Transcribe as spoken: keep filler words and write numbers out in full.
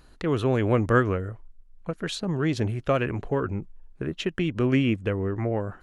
There was only one burglar, but for some reason he thought it important that it should be believed there were more.